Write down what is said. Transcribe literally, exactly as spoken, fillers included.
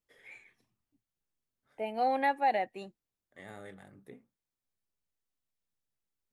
Tengo una para ti. Adelante.